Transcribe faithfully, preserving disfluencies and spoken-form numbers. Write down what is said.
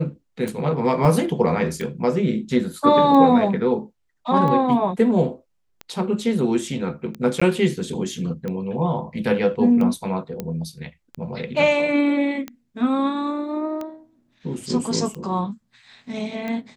ですか、まあ、ま、まずいところはないですよ。まずいチーズ作ってるところはないけあど、あ、まあでも言っああ、ても、ちゃんとチーズ美味しいなって、ナチュラルチーズとして美味しいなってものは、イタリアとフランうん。スかなって思いますね。まあまあ、いへた中。え、ああ、そうそそうかそうそう。っか。ええ、